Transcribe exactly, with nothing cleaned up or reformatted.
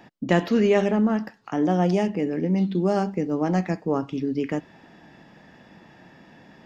Datu-diagramak aldagaiak edo elementuak edo banakakoak irudikatzen ditu.